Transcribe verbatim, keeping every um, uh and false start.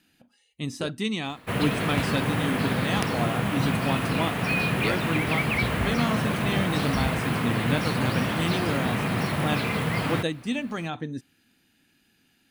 In Sardinia, which makes Sardinia a bit of an outlier, is it's one-to-one. For every one female centenarian is a male centenarian. That doesn't happen anywhere else on the planet. What they didn't bring up in this